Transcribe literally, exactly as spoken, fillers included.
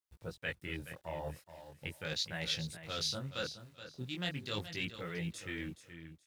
perspective of a First Nations person, but could you maybe delve deeper into